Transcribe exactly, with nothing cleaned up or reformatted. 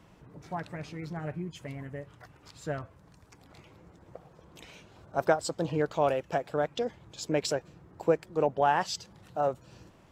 apply pressure. He's not a huge fan of it. So I've got something here called a pet corrector. Just makes a quick little blast of